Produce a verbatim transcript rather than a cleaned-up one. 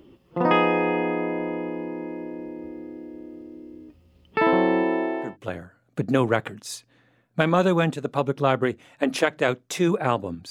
Player, but no records. My mother went to the public library and checked out two albums.